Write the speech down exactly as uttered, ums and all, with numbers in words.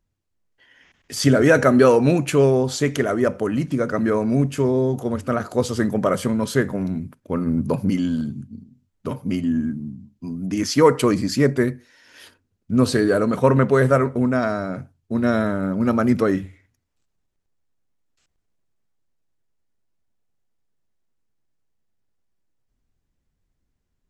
Si la vida ha cambiado mucho, sé que la vida política ha cambiado mucho, cómo están las cosas en comparación, no sé, con, con dos mil, dos mil dieciocho, diecisiete, no sé, a lo mejor me puedes dar una, una, una manito ahí.